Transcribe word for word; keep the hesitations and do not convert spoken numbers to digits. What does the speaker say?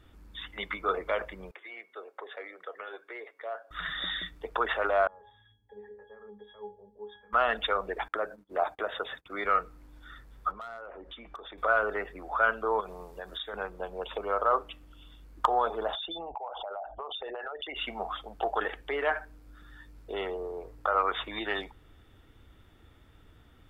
cien y pico de karting inscriptos, después había un torneo de pesca, después a las tres de la tarde empezaba un concurso de mancha donde las, pla- las plazas estuvieron armadas de chicos y padres dibujando en la alusión al aniversario de Rauch. Como desde las cinco hasta las doce de la noche hicimos un poco la espera eh, para recibir el